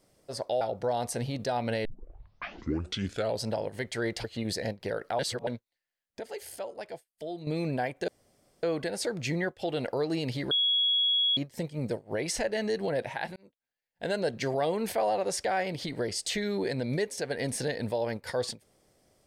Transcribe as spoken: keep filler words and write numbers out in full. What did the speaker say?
all Bronson. He dominated twenty thousand dollars victory. Tucker Hughes and Garrett Allister. Definitely felt like a full moon night, though. So Dennis Erb Junior pulled in early and he thinking the race had ended when it hadn't. And then the drone fell out of the sky and heat race two in the midst of an incident involving Carson